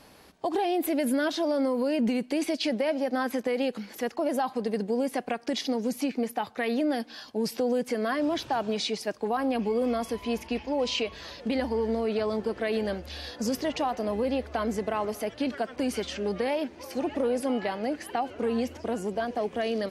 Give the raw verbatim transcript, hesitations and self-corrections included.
Українці відзначили новий дві тисячі дев'ятнадцятий рік. Святкові заходи відбулися практично в усіх містах країни. У столиці наймасштабніші святкування були на Софійській площі, біля головної ялинки країни. Зустрічати новий рік там зібралося кілька тисяч людей. Сюрпризом для них став приїзд президента України.